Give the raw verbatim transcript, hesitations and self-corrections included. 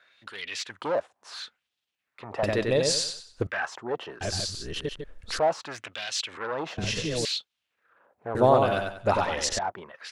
Greatest of gifts. Contentedness, the best riches. Trust is the best of relationships. Nirvana, the highest happiness.